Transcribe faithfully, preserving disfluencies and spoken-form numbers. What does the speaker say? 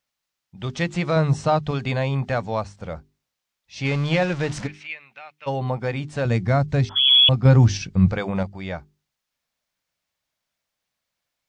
Duceți-vă în satul dinaintea voastră și în el veți găsi îndată o măgăriță legată și un măgăruș împreună cu ea.